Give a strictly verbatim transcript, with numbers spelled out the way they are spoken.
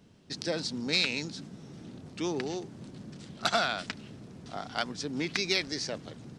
Distance means to, uh, I would say, mitigate the suffering.